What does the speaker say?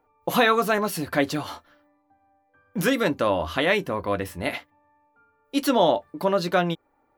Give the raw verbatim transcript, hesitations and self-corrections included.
おはようございます、会長。随分と早い投稿ですね。いつもこの時間に